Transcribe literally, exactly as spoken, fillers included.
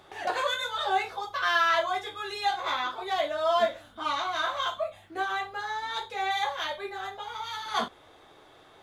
แล้วก็นึกว่าเฮ้ยเขาตายเว้ยฉันก็เรียกหาเขาใหญ่เลยหาหาหาไปนานมากแกหายไปนานมาก